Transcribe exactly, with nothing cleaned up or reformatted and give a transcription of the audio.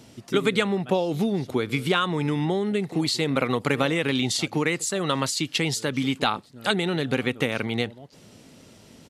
Lo vediamo un po' ovunque, viviamo in un mondo in cui sembrano prevalere l'insicurezza e una massiccia instabilità, almeno nel breve termine.